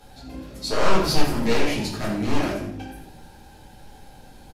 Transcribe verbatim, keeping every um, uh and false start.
So all of this information is coming in,